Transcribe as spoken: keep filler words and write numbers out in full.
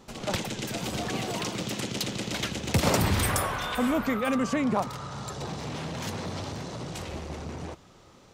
I'm looking at a machine gun.